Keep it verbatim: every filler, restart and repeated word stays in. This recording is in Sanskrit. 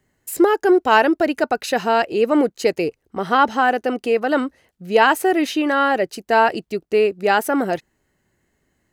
अस्माकं पारम्परिकपक्षः एवमुच्यते महाभारतं केवलं व्यासऋषिणा रचिता इत्युक्ते व्यासमहर्षिणा